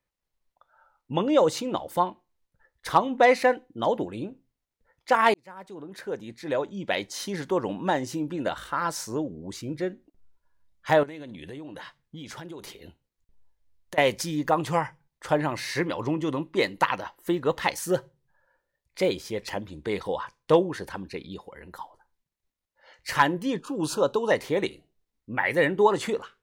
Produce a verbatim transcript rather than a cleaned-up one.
蒙药清脑方、长白山脑笃灵，扎一扎就能彻底治疗一百七十多种慢性病的哈斯五行针，还有那个女的用的，一穿就挺，带记忆钢圈，穿上十秒钟就能变大的飞格派斯，这些产品背后啊，都是他们这一伙人搞的。产地注册都在铁岭，买的人多了去了，